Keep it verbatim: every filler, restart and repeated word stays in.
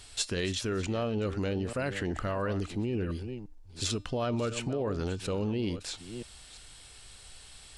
stage, there is not enough manufacturing power in the community to supply much more than its own needs.